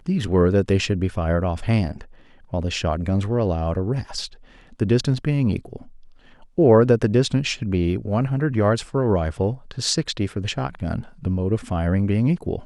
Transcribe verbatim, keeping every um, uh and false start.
These were that they should be fired offhand, while the shotguns were allowed a rest, the distance being equal, or that the distance should be one hundred yards for a rifle to sixty for the shotgun, the mode of firing being equal.